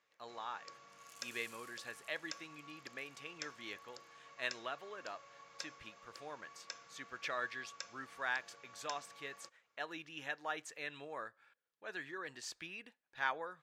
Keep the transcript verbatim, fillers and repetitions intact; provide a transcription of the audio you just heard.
alive. eBay Motors has everything you need to maintain your vehicle and level it up to peak performance. Superchargers, roof racks, exhaust kits, L E D headlights, and more. Whether you're into speed, power,